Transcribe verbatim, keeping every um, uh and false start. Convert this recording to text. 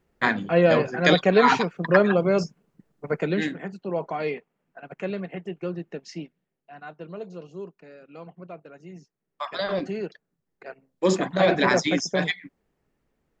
يعني ايوه لو ايوه، انا ما بتتكلم بتكلمش على. في ابراهيم الابيض، ما بتكلمش مم. في حته الواقعيه، انا بتكلم من حته جوده التمثيل. يعني عبد الملك زرزور ك- اللي هو محمود عبد العزيز كان آه، خطير، كان بص، كان محمود عبد طالع كده في حته العزيز فاهم، تانيه.